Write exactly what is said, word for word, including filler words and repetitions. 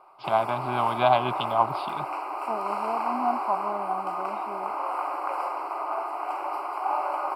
起来，但是我觉得还是挺了不起的。对，我觉得今天跑步的人也都是